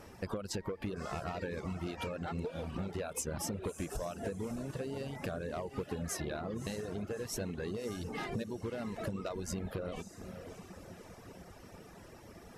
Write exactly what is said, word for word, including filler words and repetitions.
De orice copil are un viitor în, în viață. Sunt copii foarte buni între ei, care au potențial. Ne interesăm de ei, ne bucurăm când auzim că